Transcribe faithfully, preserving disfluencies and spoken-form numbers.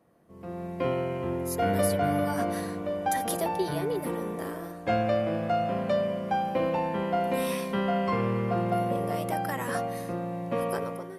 そんな自分が時々嫌になるんだ。ねえ、お願いだから他の子の